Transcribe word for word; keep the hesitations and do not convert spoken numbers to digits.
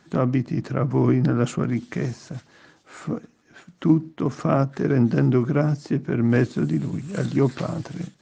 abiti tra voi nella sua ricchezza. F- tutto fate rendendo grazie per mezzo di Lui, a Dio Padre.